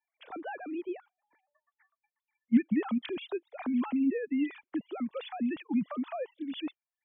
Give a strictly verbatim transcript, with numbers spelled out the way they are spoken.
von deiner Media. Mit mir am Tisch sitzt ein Mann, der die bislang wahrscheinlich umfangreichste Geschichte